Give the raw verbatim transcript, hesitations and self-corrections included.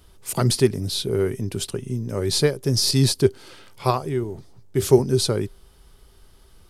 fremstillingsindustrien, og især den sidste har jo befundet sig